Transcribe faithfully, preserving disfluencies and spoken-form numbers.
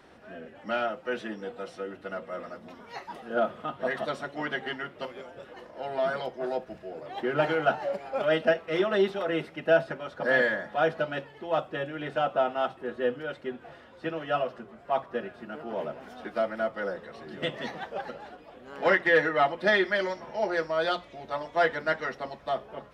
Niin. Mä pesin ne tässä yhtenä päivänä. Kun... Eikö tässä kuitenkin nyt ollaan elokuun loppupuolella? Kyllä, kyllä. No ei, ei ole iso riski tässä, koska me ei. paistamme tuotteen yli sataan asteeseen. Myöskin sinun jalostetut bakteerit siinä kuolevat. Sitä minä pelkäsin jo. Oikein hyvä, mutta hei, meillä on ohjelmaa jatkuu, täällä on kaiken näköistä, mutta